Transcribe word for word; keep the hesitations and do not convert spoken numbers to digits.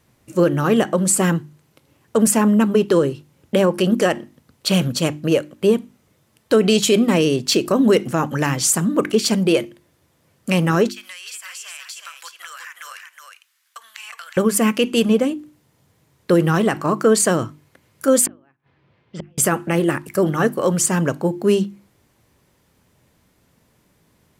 Vừa nói là ông Sam. Ông Sam năm mươi tuổi, đeo kính cận, chèm chẹp miệng tiếp. Tôi đi chuyến này chỉ có nguyện vọng là sắm một cái chăn điện. Nghe nói trên ấy giá rẻ chỉ bằng một nửa Hà Nội. Ông nghe ở đâu ra cái tin ấy đấy? Tôi nói là có cơ sở. Cơ sở à? Lại giọng đay lại câu nói của ông Sam là cô Quy.